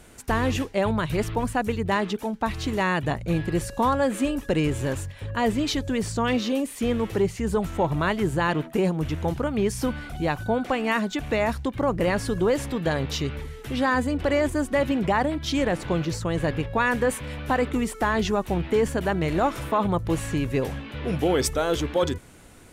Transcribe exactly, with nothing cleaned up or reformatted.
Estágio é uma responsabilidade compartilhada entre escolas e empresas. As instituições de ensino precisam formalizar o termo de compromisso e acompanhar de perto o progresso do estudante. Já as empresas devem garantir as condições adequadas para que o estágio aconteça da melhor forma possível. Um bom estágio pode